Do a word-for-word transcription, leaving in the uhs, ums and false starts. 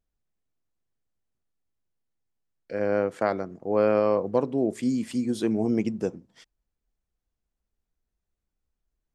آآ فعلًا، و وبرضه في في جزء مهم جدًا.